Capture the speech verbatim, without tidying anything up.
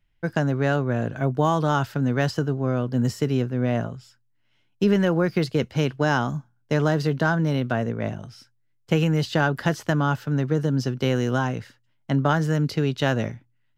work on the railroad are walled off from the rest of the world in the city of the rails. Even though workers get paid well, their lives are dominated by the rails. Taking this job cuts them off from the rhythms of daily life and bonds them to each other,